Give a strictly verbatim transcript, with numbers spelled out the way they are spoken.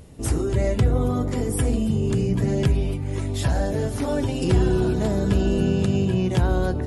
സുരലോക